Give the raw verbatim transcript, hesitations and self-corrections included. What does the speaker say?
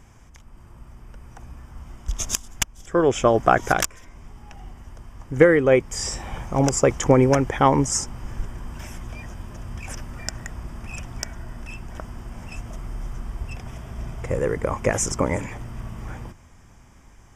turtle shell backpack. Very light, almost like twenty-one pounds. Okay, there we go. Gas is going in.